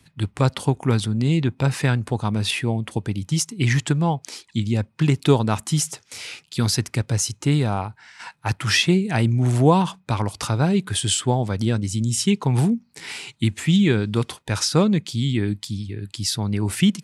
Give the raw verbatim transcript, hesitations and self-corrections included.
de ne pas trop cloisonner, de ne pas faire une programmation trop élitiste. Et justement, il y a pléthore d'artistes qui ont cette capacité à, à toucher, à émouvoir par leur travail, que ce soit, on va dire, des initiés comme vous, et puis euh, d'autres personnes qui, euh, qui, euh, qui sont néophytes,